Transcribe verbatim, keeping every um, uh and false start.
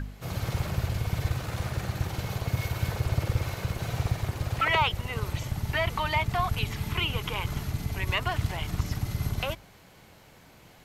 Great news. Bergoletto is free again. Remember, friends?